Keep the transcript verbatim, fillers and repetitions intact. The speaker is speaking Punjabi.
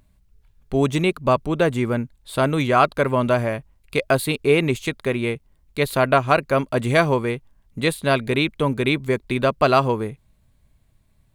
ਪੂਜਨੀਕ ਬਾਪੂ ਦਾ ਜੀਵਨ ਸਾਨੂੰ ਯਾਦ ਕਰਵਾਉਂਦਾ ਹੈ ਕਿ ਅਸੀਂ ਇਹ ਨਿਸ਼ਚਿਤ ਕਰੀਏ ਕਿ ਸਾਡਾ ਹਰ ਕੰਮ ਅਜਿਹਾ ਹੋਵੇ, ਜਿਸ ਨਾਲ ਗ਼ਰੀਬ ਤੋਂ ਗ਼ਰੀਬ ਵਿਅਕਤੀ ਦਾ ਭਲਾ ਹੋਵੇ।